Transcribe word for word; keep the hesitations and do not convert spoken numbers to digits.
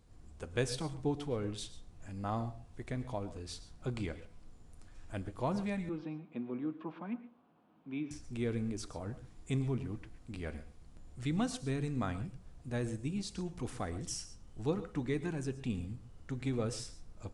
the best of both worlds, and now we can call this a gear. And because we are using involute profile, this gearing is called involute gearing. We must bear in mind that these two profiles work together as a team to give us a